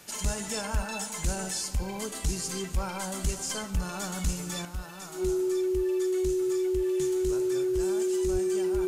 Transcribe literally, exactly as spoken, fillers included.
Твоя, Господь, изливается на меня.